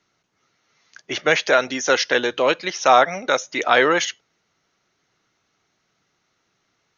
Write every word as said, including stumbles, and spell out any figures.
Ich möchte an dieser Stelle deutlich sagen, dass die Irish